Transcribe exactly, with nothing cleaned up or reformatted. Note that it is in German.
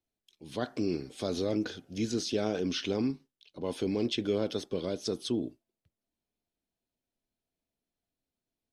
Wacken versank dieses Jahr im Schlamm, aber für manche gehört das bereits dazu.